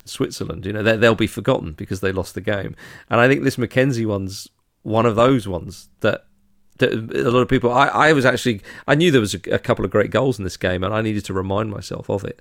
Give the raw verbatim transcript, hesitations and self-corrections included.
Switzerland. You know, they'll be forgotten because they lost the game. And I think this Mackenzie one's one of those ones that, that a lot of people... I, I was actually... I knew there was a, a couple of great goals in this game, and I needed to remind myself of it.